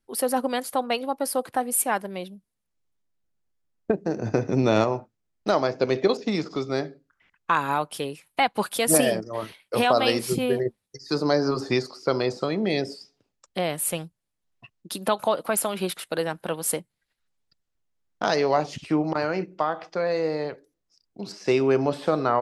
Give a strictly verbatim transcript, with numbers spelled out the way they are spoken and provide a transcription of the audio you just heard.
os seus argumentos estão bem de uma pessoa que tá viciada mesmo. Não. Não, mas também tem os riscos, né? Ah, ok. É, porque É, assim, não, eu falei dos realmente. benefícios, mas os riscos também são imensos. É, sim. Que- Então, qual- quais são os riscos, por exemplo, pra você? Ah, eu acho que o maior impacto é, não sei, o emocional.